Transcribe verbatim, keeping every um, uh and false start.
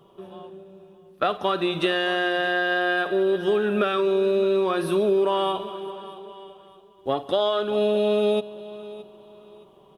فقد جاءوا ظلما وزورا وقالوا